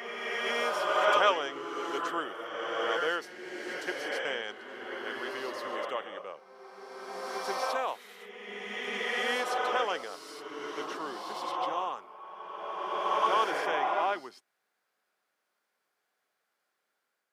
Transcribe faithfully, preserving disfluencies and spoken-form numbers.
He's telling the truth. Now there's, he tips his hand and reveals who he's talking about. It's himself. He is telling us the truth. This is John. John is saying, I was